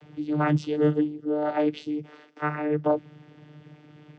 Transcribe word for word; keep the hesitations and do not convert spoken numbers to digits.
已经完结了的一个 I P， 它还包